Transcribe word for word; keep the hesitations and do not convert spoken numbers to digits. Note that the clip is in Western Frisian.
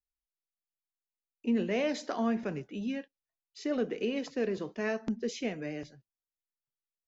Yn 'e lêste ein fan dit jier sille de earste resultaten te sjen wêze.